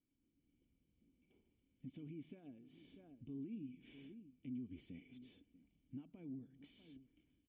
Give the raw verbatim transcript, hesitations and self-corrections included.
And so he says, believe and you will be saved. Not by works,